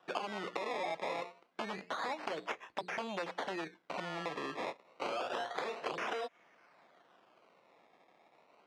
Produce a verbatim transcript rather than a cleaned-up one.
um, or even conflict between those two communities.